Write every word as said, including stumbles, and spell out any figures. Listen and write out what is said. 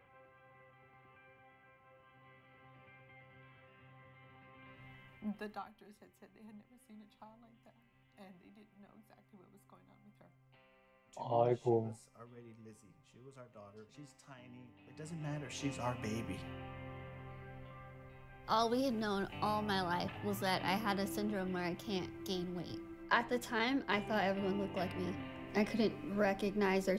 The doctors had said they had never seen a child like that, and they didn't know exactly what was going on with her. 아이고. She was already Lizzie. She was our daughter. She's tiny. It doesn't matter. She's our baby. All we had known all my life was that I had a syndrome where I can't gain weight. At the time, I thought everyone looked like me. I couldn't recognize or